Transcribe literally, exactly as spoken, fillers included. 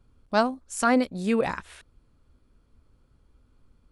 Well, sign it U F.